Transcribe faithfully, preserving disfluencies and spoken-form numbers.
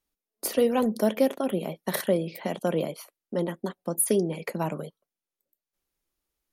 Trwy wrando ar gerddoriaeth a chreu cerddoriaeth, mae'n adnabod seiniau cyfarwydd.